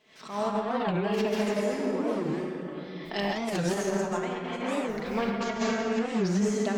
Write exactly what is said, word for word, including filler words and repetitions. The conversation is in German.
Frau Neuer, äh, kann man